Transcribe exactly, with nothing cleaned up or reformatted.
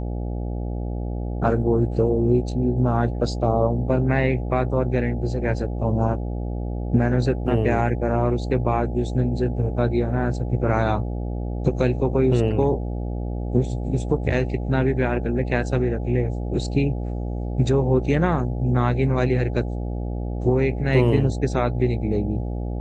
और वही तो ये चीज मैं आज पछता रहा हूँ। पर मैं एक बात और गारंटी से कह सकता हूँ यार, मैंने उसे इतना हम्म। प्यार करा और उसके बाद भी उसने मुझे धोखा दिया ना, ऐसा ठुकराया। तो कल को कोई उसको हम्म। उस, उसको क्या कितना भी प्यार कर ले, कैसा भी रख ले, उसकी जो होती है ना नागिन वाली हरकत, वो एक ना एक दिन हम्म। उसके साथ भी निकलेगी।